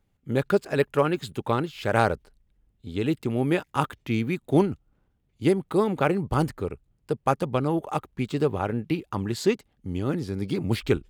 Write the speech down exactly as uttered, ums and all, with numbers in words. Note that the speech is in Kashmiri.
مےٚ کھژ الیکٹرانکس دکانٕچ شرارت ییٚلہ تمو مےٚ اکھ ٹی وی کوٚن ییٚمۍ کٲم کرٕنۍ بنٛد کٔر تہٕ پتہٕ بنٲوکھ اکھ پیچیدٕ وارنٹی عملہ سۭتۍ میٲنۍ زندگی مشکل۔